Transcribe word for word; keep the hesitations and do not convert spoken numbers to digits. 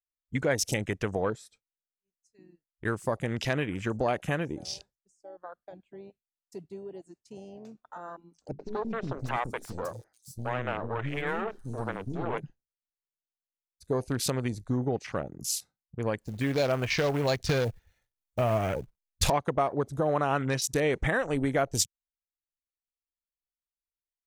You guys can't get divorced. To, you're fucking Kennedys. You're black Kennedys. To serve our country, to do it as a team. Um, Let's go through some topics, bro. Why not? We're here. We're going to do it. Let's go through some of these Google trends. We like to do that on the show. We like to uh, talk about what's going on this day. Apparently, we got this